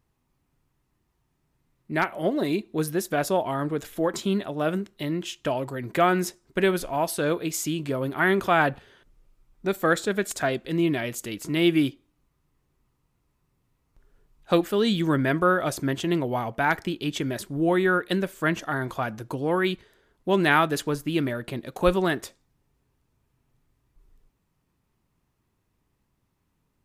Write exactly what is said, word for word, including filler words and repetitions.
Not only was this vessel armed with fourteen eleventh inch Dahlgren guns, but it was also a sea-going ironclad, the first of its type in the United States Navy. Hopefully you remember us mentioning a while back the H M S Warrior and the French ironclad the Glory. Well, now this was the American equivalent.